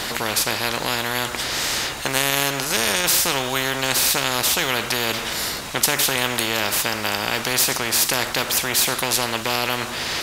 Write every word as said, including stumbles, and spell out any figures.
press I had it lying around. And then this little weirdness, uh, I'll show you what I did. It's actually M D F, and uh, I basically stacked up three circles on the bottom,